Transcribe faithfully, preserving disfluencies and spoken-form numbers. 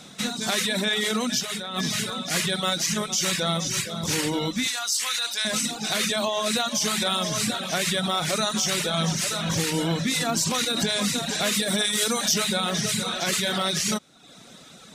اگه حیرون شدم، اگه مجنون شدم، خوبی از خودته. اگه آدم شدم، اگه محرم شدم، خوبی از خودته. اگه حیرون شدم، اگه مجنون